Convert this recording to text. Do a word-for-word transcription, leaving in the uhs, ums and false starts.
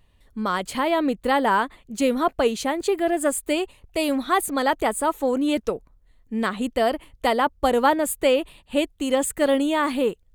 माझ्या या मित्राला जेव्हा पैशांची गरज असते तेव्हाच मला त्याचा फोन येतो, नाहीतर त्याला पर्वा नसते हे तिरस्करणीय आहे.